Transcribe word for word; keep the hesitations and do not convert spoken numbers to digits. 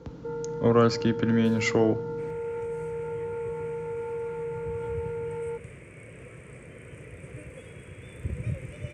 Уральские пельмени шоу.